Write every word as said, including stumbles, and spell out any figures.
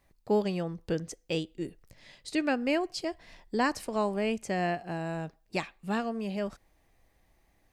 corion punt e u. Stuur me een mailtje. Laat vooral weten uh, ja, waarom je heel